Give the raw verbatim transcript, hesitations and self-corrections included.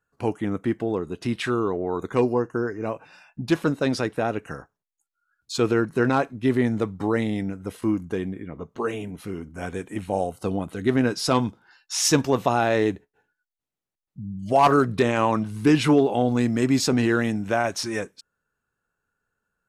poking the people or the teacher or the coworker, you know, different things like that occur. So they're they're not giving the brain the food they, you know, the brain food that it evolved to want. They're giving it some simplified, watered down, visual only, maybe some hearing. That's it.